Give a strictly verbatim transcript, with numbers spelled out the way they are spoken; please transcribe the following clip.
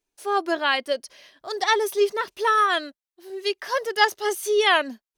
vorbereitet und alles lief nach Plan. Wie konnte das passieren?